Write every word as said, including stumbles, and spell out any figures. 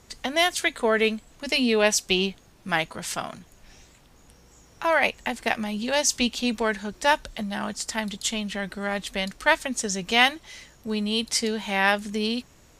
and that's recording with a U S B microphone. Alright, I've got my U S B keyboard hooked up, and now it's time to change our GarageBand preferences again. We need to have the